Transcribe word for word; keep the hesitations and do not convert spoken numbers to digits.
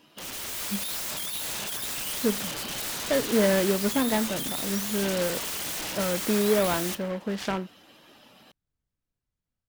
是的，但也也不算干本吧，就是呃第一页完之后会上